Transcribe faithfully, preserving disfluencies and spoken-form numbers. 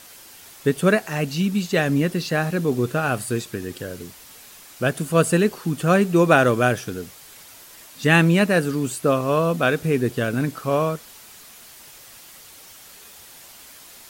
به طور عجیبی جمعیت شهر بوگوتا افزایش پیدا کرده بود و تو فاصله کوتاهی دو برابر شده بود. جمعیت از روستاها برای پیدا کردن کار